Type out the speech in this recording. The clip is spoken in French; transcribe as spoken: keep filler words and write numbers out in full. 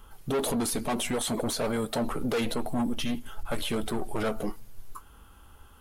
D'autres de ses peintures sont conservées au temple Daitoku-ji à Kyoto, au Japon.